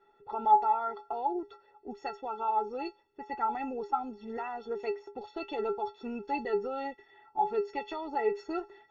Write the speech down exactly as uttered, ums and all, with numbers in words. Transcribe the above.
promoteur autre ou que ça soit rasé, c'est quand même au centre du village. Là. Fait que c'est pour ça qu'il y a l'opportunité de dire on fait quelque chose avec ça.